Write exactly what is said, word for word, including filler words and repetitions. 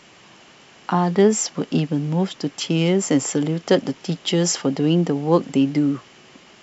Others were even moved to tears and saluted the teachers for doing the work they do